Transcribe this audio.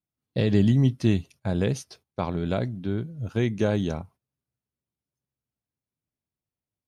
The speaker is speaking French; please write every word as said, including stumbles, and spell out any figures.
Elle est limitée à l'est par le lac de Reghaïa.